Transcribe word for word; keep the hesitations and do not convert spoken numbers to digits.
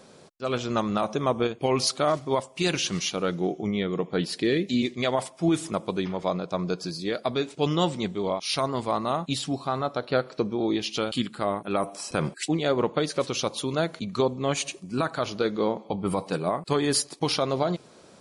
Zależy nam na tym, aby Polska była w pierwszym szeregu Unii Europejskiej i miała wpływ na podejmowane tam decyzje, aby ponownie była szanowana i słuchana tak, jak to było jeszcze kilka lat temu. Unia Europejska to szacunek i godność dla każdego obywatela. To jest poszanowanie